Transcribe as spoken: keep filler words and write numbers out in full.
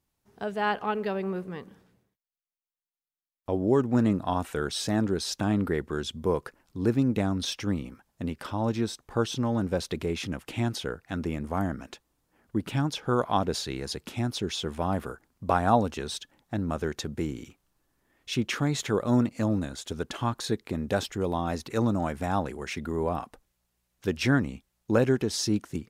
of that ongoing movement. Award-winning author Sandra Steingraber's book, Living Downstream, an ecologist's personal investigation of cancer and the environment, recounts her odyssey as a cancer survivor, biologist, and mother-to-be. She traced her own illness to the toxic, industrialized Illinois Valley where she grew up. The journey led her to seek the